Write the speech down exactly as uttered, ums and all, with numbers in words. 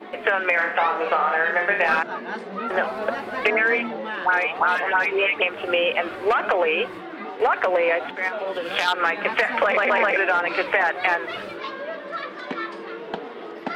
It's on Marathon was on. I remember that. No, very nice. How you came to me, and luckily, luckily, I scrambled and found my cassette player, played it on a cassette, and